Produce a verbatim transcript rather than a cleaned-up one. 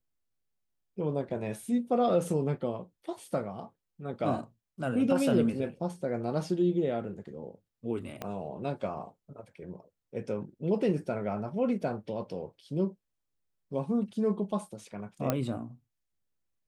でもなんかね、スイパラ、そう、なんか、パスタが、なんか、うん。なるね。フードパスメニューってね、タのイメージある。パスタがなな種類ぐらいあるんだけど、多いね。あの、なんか、なんだっけ、まあ、えっと、表に出てたのが、ナポリタンと、あと、キノ、和風キノコパスタしかなくあ、いて、いじゃん。